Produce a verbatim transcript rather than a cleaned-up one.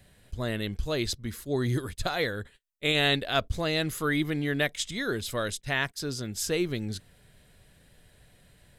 plan in place before you retire, and a plan for even your next year as far as taxes and savings.